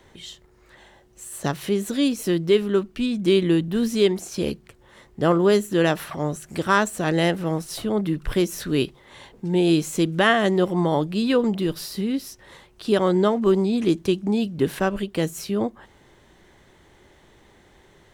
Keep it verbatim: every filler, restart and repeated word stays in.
Sa faiserie se développit dès le douzième siècle dans l'ouest de la France grâce à l'invention du pressouet. Mais c'est ben normand Guillaume d'Ursus qui en embonit les techniques de fabrication